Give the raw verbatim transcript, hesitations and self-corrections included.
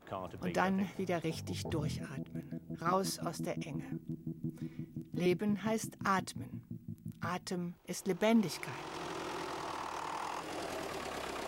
Und dann wieder richtig durchatmen. Raus aus der Enge. Leben heißt atmen. Atem ist Lebendigkeit.